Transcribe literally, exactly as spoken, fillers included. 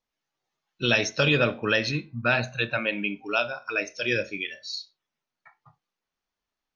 La història del col·legi va estretament vinculada a la història de Figueres.